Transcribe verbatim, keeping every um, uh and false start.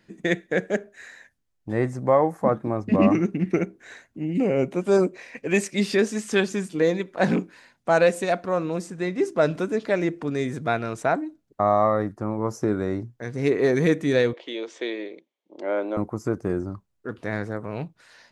Ladies Bar ou Fátima's Bar? Não, tô dizendo, ele disse que Churches Churches Lane pa- parece a pronúncia de Lisboa. Não tô dizendo que é ali por Lisboa, não, sabe? Ah, então eu vacilei. Re- Retira aí o que você. Ah, não, com certeza. Tá bom.